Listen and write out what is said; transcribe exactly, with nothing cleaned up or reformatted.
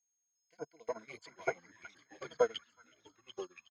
Tervetuloa Rauman Militsin pariin. Toimit päivässä.